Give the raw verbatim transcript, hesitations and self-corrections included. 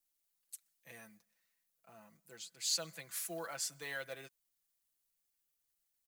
And um, there's there's something for us there that is